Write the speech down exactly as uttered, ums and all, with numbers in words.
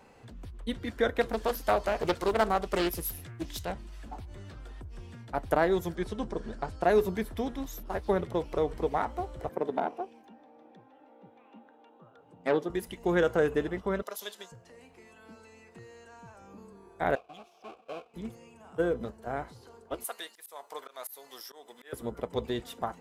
E, e pior que é proposital, tá? Ele é programado pra isso, esse chute, tá? Atrai os zumbis tudo, pro, atrai os zumbis tudo, sai correndo pro, pro, pro mapa, pra fora do mapa. É os zumbis que correram atrás dele e vem correndo pra cima de mim. Cara, isso é insano, tá? Pode saber que isso é uma programação do jogo mesmo pra poder te matar.